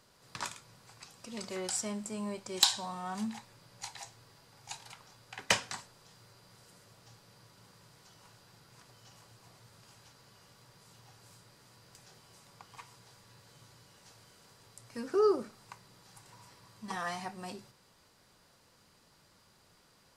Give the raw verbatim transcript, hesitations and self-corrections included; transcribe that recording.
Gonna do the same thing with this one. Woohoo! Now I have my